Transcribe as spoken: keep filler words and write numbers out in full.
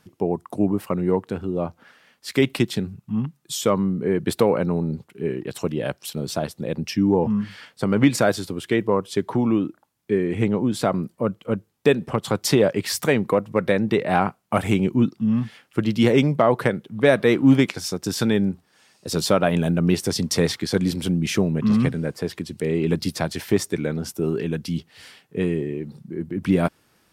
skateboardgruppe fra New York, der hedder Skate Kitchen, mm. som øh, består af nogle, øh, jeg tror, de er sådan noget seksten, atten, tyve år, mm. som er vildt sejt til at stå på skateboard, ser cool ud, øh, hænger ud sammen, og, og den portrætterer ekstremt godt, hvordan det er at hænge ud. Mm. Fordi de har ingen bagkant. Hver dag udvikler sig til sådan en, altså så er der en eller anden, der mister sin taske, så er det ligesom sådan en mission med, at de skal have den der taske tilbage, eller de tager til fest et eller andet sted, eller de øh, bliver